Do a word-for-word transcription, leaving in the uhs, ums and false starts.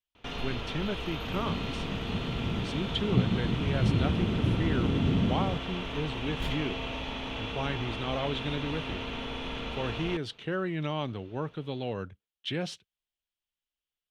When Timothy comes, see to it that he has nothing to fear while he is with you, implying he's not always going to be with you. For he is carrying on the work of the Lord just